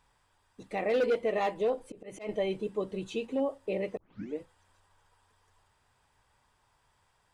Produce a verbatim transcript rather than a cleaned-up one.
Il carrello di atterraggio si presenta di tipo triciclo e retribile.